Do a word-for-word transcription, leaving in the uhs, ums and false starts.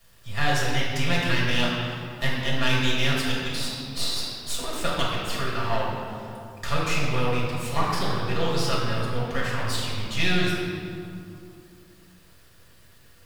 he has, and then Dimmer came out and, and made the announcement, which sort of felt like it threw the whole coaching world into flux a little bit. All of a sudden there was more pressure on Stewie Dews.